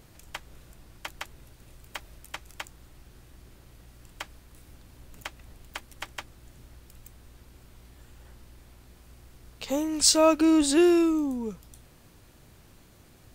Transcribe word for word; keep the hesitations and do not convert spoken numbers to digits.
King Sagu Zoo!